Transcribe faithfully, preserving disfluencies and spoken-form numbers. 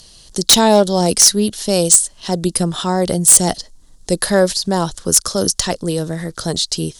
The childlike sweet face had become hard and set. The curved mouth was closed tightly over her clenched teeth.